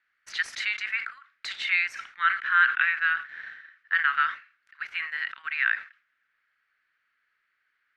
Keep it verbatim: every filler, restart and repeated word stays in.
It's just too difficult to choose one part over another within the audio.